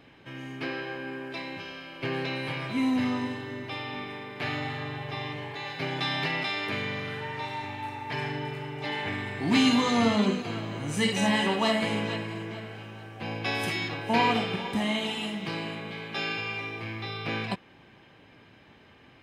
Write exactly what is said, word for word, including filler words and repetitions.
We would zigzag away through all of the pain.